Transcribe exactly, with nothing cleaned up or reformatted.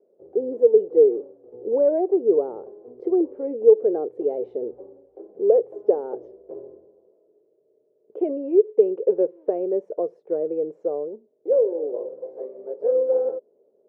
Easily do, wherever you are, to improve your pronunciation. Let's start. Can you think of a famous Australian song? Yo, I'm Matilda.